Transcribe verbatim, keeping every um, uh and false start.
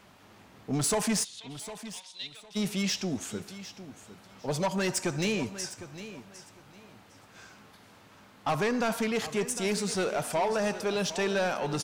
Und wir sofort negativ einstufen. Aber das machen wir jetzt gerade nicht. Auch wenn da vielleicht jetzt Jesus einen Fall hat wollen stellen oder